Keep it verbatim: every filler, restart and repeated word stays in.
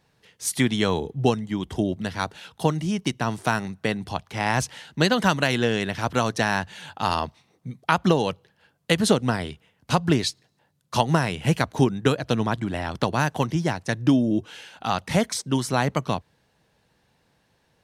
Studio บน YouTube นะครับคนที่ติดตามฟังเป็นพอดแคสต์ไม่ต้องทำอะไรเลยนะครับเราจะอัปโหลดเอพิโซดใหม่ Publish ของใหม่ให้กับคุณโดยอัตโนมัติอยู่แล้วแต่ว่าคนที่อยากจะดูเท็กซ์ดูสไลด์ประกอบ